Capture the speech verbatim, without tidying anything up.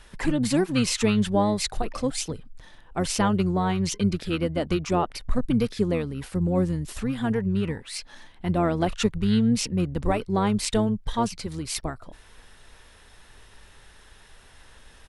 could observe these strange walls quite closely. Our sounding lines indicated that they dropped perpendicularly for more than three hundred meters, and our electric beams made the bright limestone positively sparkle.